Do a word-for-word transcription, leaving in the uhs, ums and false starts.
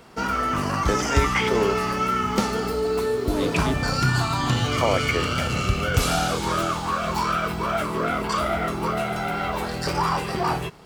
Just make sure we keep talking.